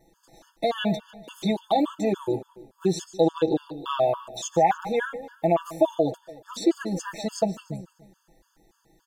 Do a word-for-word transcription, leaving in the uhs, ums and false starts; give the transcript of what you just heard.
And if you undo this little uh, strap here and unfold, you see it's actually something